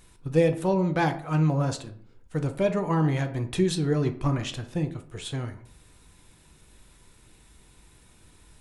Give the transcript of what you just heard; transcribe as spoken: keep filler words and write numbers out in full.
But they had fallen back unmolested, for the Federal Army had been too severely punished to think of pursuing.